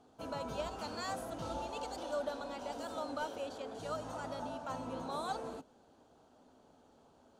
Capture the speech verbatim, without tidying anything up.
Di bagian karena sebelum ini kita juga udah mengadakan lomba fashion show, itu ada di Panbil Mall.